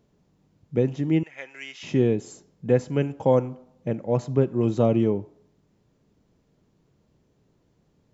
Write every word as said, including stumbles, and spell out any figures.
Benjamin Henry Sheares Desmond Kon and Osbert Rozario